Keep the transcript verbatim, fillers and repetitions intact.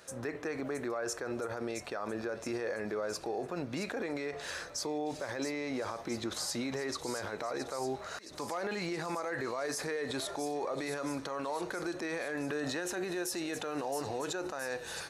देखते हैं कि भाई डिवाइस के अंदर हमें क्या मिल जाती है एंड डिवाइस को ओपन भी करेंगे। सो पहले यहाँ पे जो सीड है इसको मैं हटा देता हूँ। तो फाइनली ये हमारा डिवाइस है जिसको अभी हम टर्न ऑन कर देते हैं एंड जैसा कि जैसे ये टर्न ऑन हो जाता है